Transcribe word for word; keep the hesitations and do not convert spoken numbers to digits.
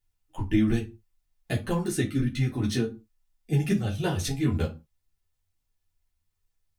കുട്ടിയുടെ അക്കൗണ്ട് സെക്യൂരിറ്റിയെക്കുറിച്ച് എനിക്ക് നല്ല ആശങ്കയുണ്ട്.